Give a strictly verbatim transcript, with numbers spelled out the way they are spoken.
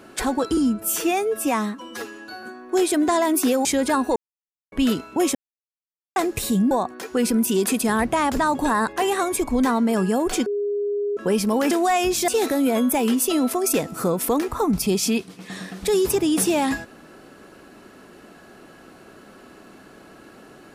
超过一千家。为什么大量企业赊账货币？为什么停货？为什么企业缺钱而贷不到款，而银行却苦恼没有优质？为什么？为什么？为什么？一切根源在于信用风险和风控缺失。这一切的一切。